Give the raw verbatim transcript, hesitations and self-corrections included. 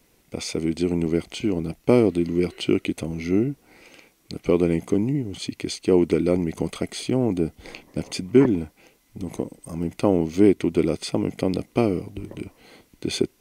Parce que ça veut dire une ouverture. On a peur de l'ouverture qui est en jeu. On a peur de l'inconnu aussi. Qu'est-ce qu'il y a au-delà de mes contractions, de ma petite bulle? Donc, on, en même temps, on veut être au-delà de ça. En même temps, on a peur de, de, de cette